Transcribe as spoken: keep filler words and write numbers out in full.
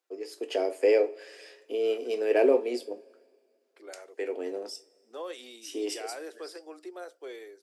oye, escuchaba feo y, y no era lo mismo. Claro. Pero bueno, sí, No, y, sí, y sí, ya eso después es. en últimas, pues